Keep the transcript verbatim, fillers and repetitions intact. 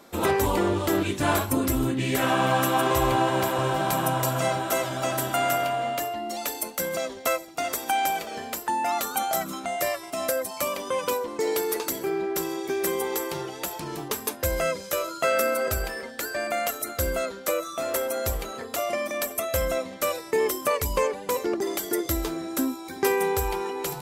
wako itakurudia.